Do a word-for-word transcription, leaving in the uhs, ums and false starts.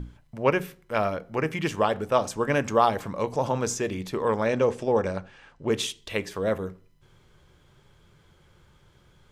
What if uh, what if you just ride with us? We're going to drive from Oklahoma City to Orlando, Florida, which takes forever.